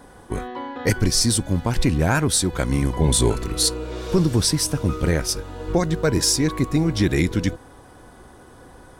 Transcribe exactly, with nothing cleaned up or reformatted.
É preciso compartilhar o seu caminho com os outros. Quando você está com pressa, pode parecer que tem o direito de